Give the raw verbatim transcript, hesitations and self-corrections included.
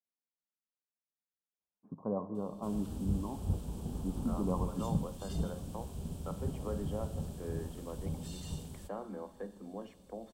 Tu peux élargir indéfiniment le type ah, de la ressource. Non, moi c'est intéressant. En fait, tu vois déjà, parce que j'aimerais bien que tu m'expliques ça, mais en fait, moi je pense